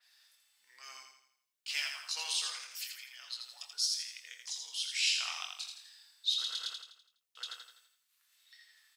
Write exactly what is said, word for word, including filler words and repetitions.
move camera closer. I had a few emails that wanted to see a closer shot. So